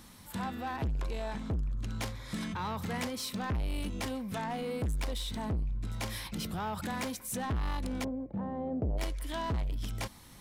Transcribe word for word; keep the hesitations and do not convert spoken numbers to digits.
verweigert. Auch wenn ich schweig, du weißt Bescheid. Ich brauch gar nichts sagen, ein Blick reicht.